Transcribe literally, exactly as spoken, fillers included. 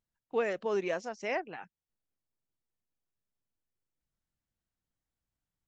Puede, podrías hacerla.